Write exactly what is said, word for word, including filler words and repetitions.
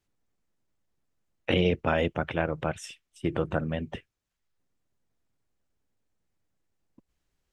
Epa, epa, claro, parce. Sí, totalmente.